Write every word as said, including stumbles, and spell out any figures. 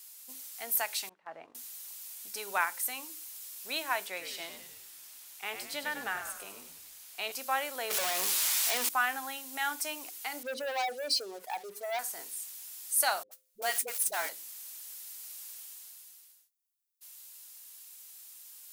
and section cutting, dewaxing, rehydration, antigen unmasking, antibody labeling, and finally mounting and visualization with epifluorescence. So, let's get started.